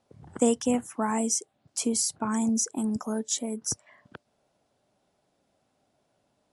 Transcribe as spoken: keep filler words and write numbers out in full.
They give rise to spines and glochids.